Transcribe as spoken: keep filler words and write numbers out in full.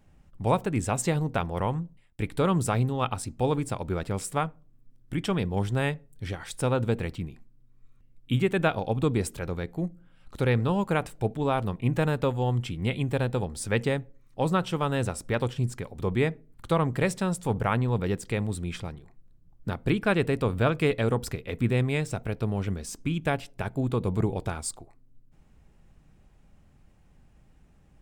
Bola vtedy zasiahnutá morom, pri ktorom zahynula asi polovica obyvateľstva, pričom je možné, že až celé dve tretiny. Ide teda o obdobie stredoveku, ktoré je mnohokrát v populárnom internetovom či neinternetovom svete označované za spiatočnícke obdobie, v ktorom kresťanstvo bránilo vedeckému zmýšľaniu. Na príklade tejto veľkej európskej epidémie sa preto môžeme spýtať takúto dobrú otázku.